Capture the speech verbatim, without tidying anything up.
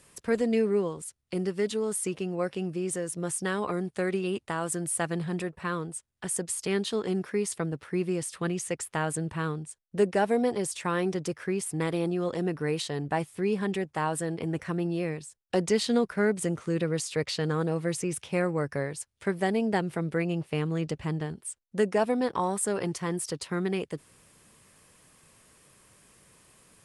Per the new rules, individuals seeking working visas must now earn thirty-eight thousand seven hundred pounds, a substantial increase from the previous twenty-six thousand pounds. The government is trying to decrease net annual immigration by three hundred thousand in the coming years. Additional curbs include a restriction on overseas care workers, preventing them from bringing family dependents. The government also intends to terminate the